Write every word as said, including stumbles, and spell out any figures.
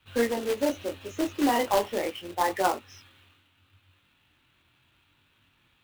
proven resistant to systematic alteration by drugs.